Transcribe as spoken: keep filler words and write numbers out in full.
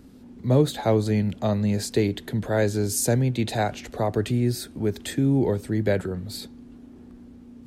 Most housing on the estate comprises semi-detached properties with two or three bedrooms.